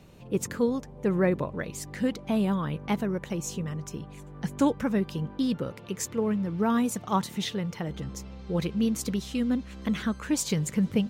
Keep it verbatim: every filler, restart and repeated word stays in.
It's called The Robot Race. Could A I ever replace humanity? A thought-provoking ebook exploring the rise of artificial intelligence, what it means to be human, and how Christians can think